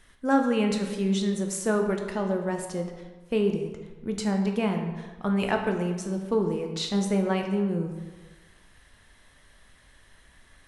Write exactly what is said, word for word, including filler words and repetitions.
Lovely interfusions of sobered color rested, faded, returned again on the upper leaves of the foliage as they lightly moved.